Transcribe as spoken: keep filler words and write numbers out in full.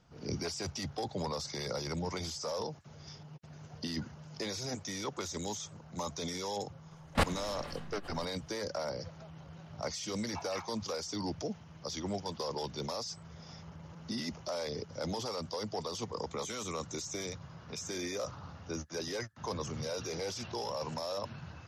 de este tipo, como las que ayer hemos registrado, y en ese sentido pues hemos mantenido una permanente eh, acción militar contra este grupo, así como contra los demás, y eh, hemos adelantado importantes operaciones durante este, este día, desde ayer con las unidades de ejército, armada